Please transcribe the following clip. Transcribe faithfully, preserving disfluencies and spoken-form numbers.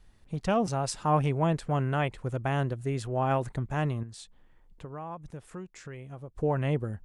He tells us how he went one night with a band of these wild companions to rob the fruit tree of a poor neighbor,